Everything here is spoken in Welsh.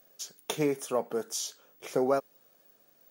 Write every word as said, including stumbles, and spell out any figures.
Kate Roberts, Llywel